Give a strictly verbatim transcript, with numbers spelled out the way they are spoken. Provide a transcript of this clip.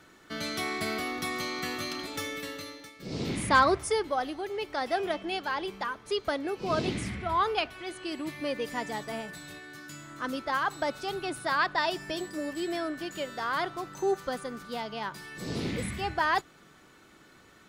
South से बॉलीवुड में कदम रखने वाली तापसी पन्नू को अब एक स्ट्रॉन्ग एक्ट्रेस के रूप में देखा जाता है। अमिताभ बच्चन के साथ आई पिंक मूवी में उनके किरदार को खूब पसंद किया गया। इसके बाद